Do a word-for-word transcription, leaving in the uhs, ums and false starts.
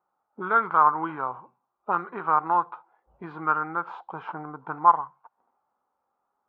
Llan daɣen wiyaḍ am Evernote yezmer ad t-sqedcen medden merra.